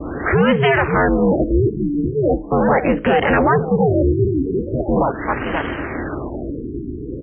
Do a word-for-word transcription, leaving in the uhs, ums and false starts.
Who is there to harm me? Work is good, and I want...